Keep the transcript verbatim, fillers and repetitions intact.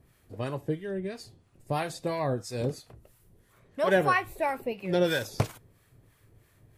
Vinyl figure, I guess. Five star, it says. No Whatever. five star figure. None of this.